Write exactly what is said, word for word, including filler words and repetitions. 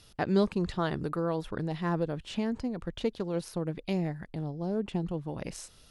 At milking time, the girls were in the habit of chanting a particular sort of air in a low, gentle voice.